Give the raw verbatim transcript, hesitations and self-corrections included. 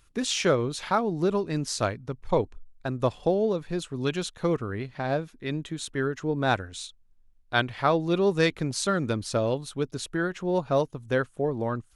This shows how little insight the Pope and the whole of his religious coterie have into spiritual matters, and how little they concern themselves with the spiritual health of their forlorn